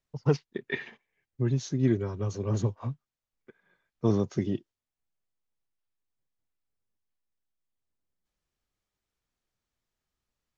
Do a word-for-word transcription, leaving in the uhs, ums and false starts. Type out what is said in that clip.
マジで。無理すぎるな、なぞなぞ。どうぞ次。